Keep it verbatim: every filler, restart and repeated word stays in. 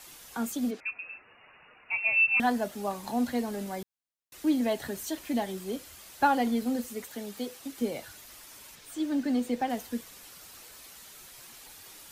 ainsi que des minéral va pouvoir rentrer dans le noyau, où il va être circularisé par la liaison de ses extrémités I T R. Si vous ne connaissez pas la structure